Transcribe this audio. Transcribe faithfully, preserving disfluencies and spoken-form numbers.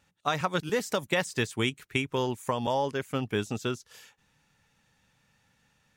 I have a list of guests this week, people from all different businesses.